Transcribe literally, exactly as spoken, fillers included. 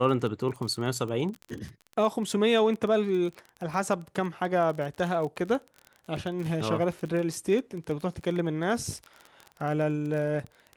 انت بتقول خمسمية وسبعين؟ اه خمسمية، وانت بقى ال- على حسب كم حاجة بعتها او كده، عشان هي اه شغالة في الريال استيت. انت بتروح تكلم الناس على ال